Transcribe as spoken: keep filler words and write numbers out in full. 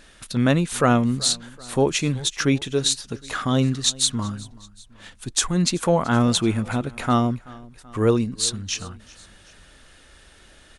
After many frowns, fortune has treated us to the kindest smile. For twenty-four hours we have had a calm with brilliant sunshine.